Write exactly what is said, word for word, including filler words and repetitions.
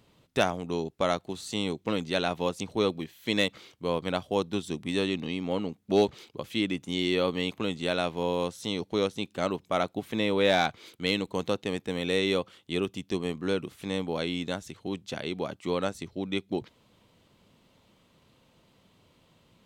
ta hundo para kosin o plan dia la vosin ko yo gbe fine bo me na ho dozo gbe yo no imo nu po bo fi de tin yo me plan dia la vosin o ko yo sin kan para ko fine we a me no konto teme teme le yo yero tito me bleu do fine bo ai na se ho jai bo ajo na se ho depo